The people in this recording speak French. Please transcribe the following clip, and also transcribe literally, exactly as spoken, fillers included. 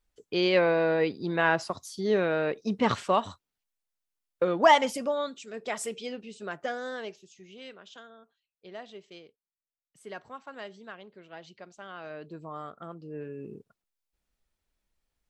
Et euh, il m'a sorti euh, hyper fort. Euh, ouais, mais c'est bon, tu me casses les pieds depuis ce matin avec ce sujet, machin. Et là, j'ai fait... C'est la première fois de ma vie, Marine, que je réagis comme ça euh, devant un, un, de...